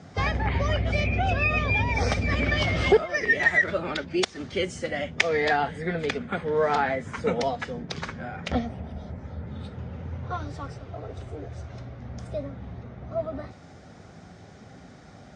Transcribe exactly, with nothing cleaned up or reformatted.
Oh yeah, I really want to beat some kids today. Oh yeah, it's gonna make them cry. It's so awesome. Yeah. Oh, it's awesome. I want to see this. Let's get them. Over back.